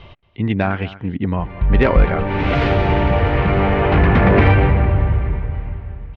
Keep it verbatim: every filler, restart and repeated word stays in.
in die Nachrichten wie immer mit der Olga.